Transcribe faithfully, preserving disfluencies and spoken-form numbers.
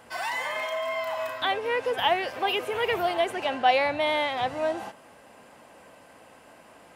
I'm here because I like it seemed like a really nice like environment and everyone's